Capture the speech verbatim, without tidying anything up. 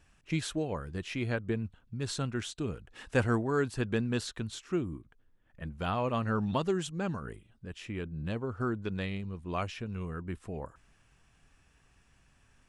She swore that she had been misunderstood, that her words had been misconstrued, and vowed on her mother's memory that she had never heard the name of Lacheneur before.